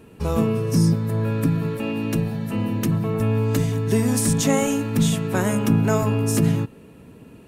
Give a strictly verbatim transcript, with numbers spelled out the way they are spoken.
Loose change, banknotes.